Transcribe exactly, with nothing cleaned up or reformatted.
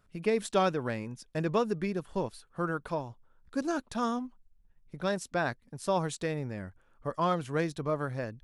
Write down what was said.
He gave Star the reins, and above the beat of hoofs heard her call, "Good luck, Tom!" He glanced back and saw her standing there, her arms raised above her head,